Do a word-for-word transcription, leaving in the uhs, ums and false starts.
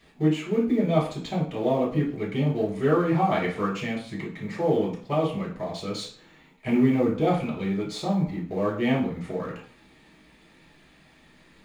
which would be enough to tempt a lot of people to gamble very high for a chance to get control of the plasmoid process, and we know definitely that some people are gambling for it.